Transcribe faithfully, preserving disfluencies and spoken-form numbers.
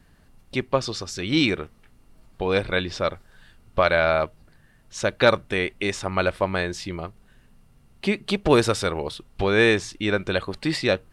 qué pasos a seguir podés realizar para sacarte esa mala fama de encima. ¿Qué, qué podés hacer vos? ¿Podés ir ante la justicia?